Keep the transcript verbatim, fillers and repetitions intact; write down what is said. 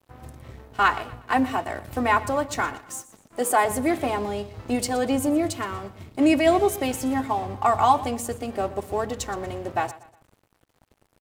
Hi, I'm Heather from Apt Electronics. The size of your family, the utilities in your town, and the available space in your home are all things to think of before determining the best